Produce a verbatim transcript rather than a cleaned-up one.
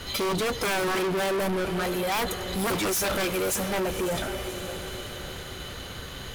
que todo vuelva a la normalidad y ellos regresan a la Tierra.